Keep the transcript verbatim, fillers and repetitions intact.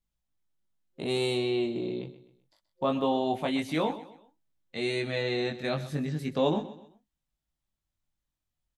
Eh, Cuando falleció, eh, me entregaron sus cenizas y todo.